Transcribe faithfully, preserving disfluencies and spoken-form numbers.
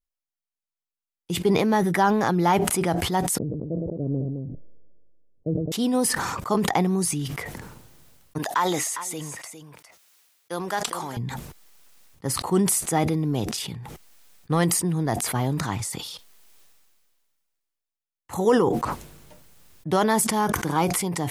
Ich bin immer gegangen am Leipziger Platz und in den Kinos kommt eine Musik und alles singt. Irmgard Keun, Das kunstseidene Mädchen, neunzehnhundertzweiunddreißig. Prolog. Donnerstag, dreizehnter